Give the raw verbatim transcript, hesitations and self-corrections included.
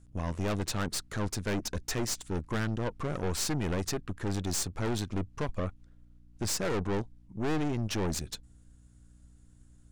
while the other types cultivate a taste for grand opera or simulate it because it is supposedly proper, the cerebral really enjoys it.